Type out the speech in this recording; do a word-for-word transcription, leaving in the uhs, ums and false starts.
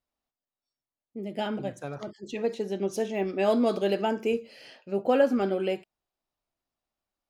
לגמרי, אני חושבת שזה נושא שמאוד מאוד רלוונטי והוא כל הזמן עולה